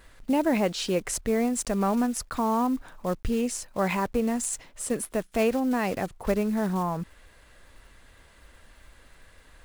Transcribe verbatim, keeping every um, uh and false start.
Never had she experienced a moment's calm or peace or happiness since the fatal night of quitting her home.